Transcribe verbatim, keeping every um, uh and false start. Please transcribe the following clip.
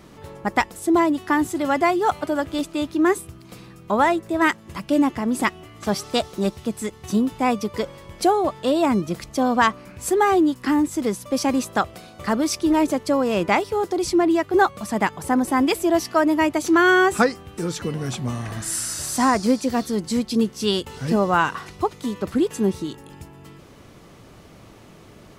また住まいに関する話題をお届けしていきます。お相手は竹中美沙、そして熱血賃貸塾超ええやん塾長は住まいに関するスペシャリスト、株式会社超え代表取締役の長田修さんです。よろしくお願いいたします。はい、よろしくお願いします。さあじゅういちがつじゅういちにち、はい、今日はポッキーとプリッツの日。